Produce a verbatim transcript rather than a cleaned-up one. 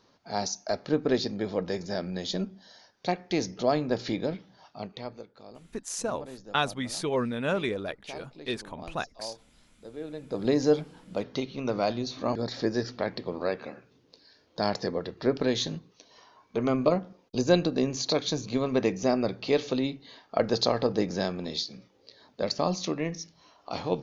As a preparation before the examination, practice drawing the figure on tabular column itself, as we saw in an earlier lecture, is complex. The wavelength of laser by taking the values from your physics practical record. That's about the preparation. Remember, listen to the instructions given by the examiner carefully at the start of the examination. That's all, students. I hope